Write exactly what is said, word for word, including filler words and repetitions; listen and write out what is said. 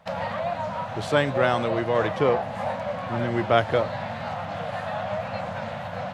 the same ground that we've already took, and then we back up.